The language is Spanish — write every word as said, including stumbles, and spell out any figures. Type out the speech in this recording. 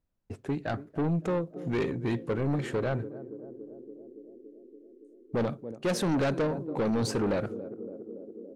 Estoy a punto de, de ponerme a llorar. Bueno, ¿qué hace un gato con un celular?